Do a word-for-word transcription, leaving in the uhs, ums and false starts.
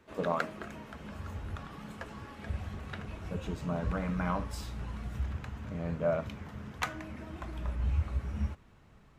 put on, such as my RAM mounts and uh,